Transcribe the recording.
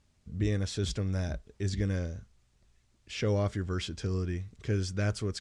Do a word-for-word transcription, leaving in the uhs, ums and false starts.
be in a system that is going to show off your versatility, because that's what's